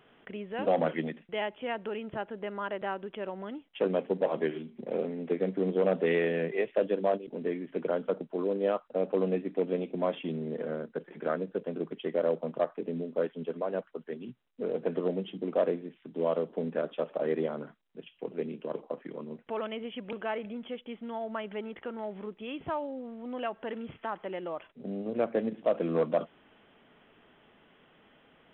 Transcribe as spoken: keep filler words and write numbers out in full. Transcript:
criză? Nu am mai venit. De aceea dorința atât de mare de a aduce români? Cel mai probabil. De exemplu, în zona de est a Germaniei, unde există granița cu Polonia, polonezii pot veni cu mașini peste graniță, pentru că cei care au contracte de muncă aici în Germania pot veni. Pentru români și bulgari există doar puntea aceasta aeriană. Deci pot veni doar cu avionul. Polonezii și bulgarii, din ce știți, nu au mai venit că nu au vrut ei sau nu le-au permis statele lor? Nu le-a permis statele lor, dar